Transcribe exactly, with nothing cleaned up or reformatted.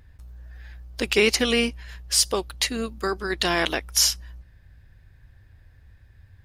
The Gaetuli spoke two Berber dialects.